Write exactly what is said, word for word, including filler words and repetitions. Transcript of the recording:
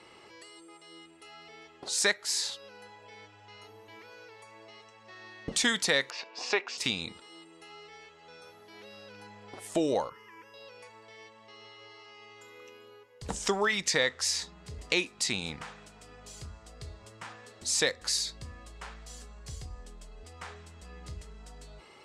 six. Two ticks, sixteen. Four. Three ticks, eighteen. Six.